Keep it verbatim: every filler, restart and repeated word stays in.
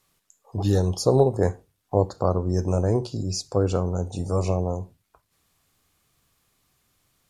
— Wiem, co mówię! — odparł jednoręki i spojrzał na dziwożonę.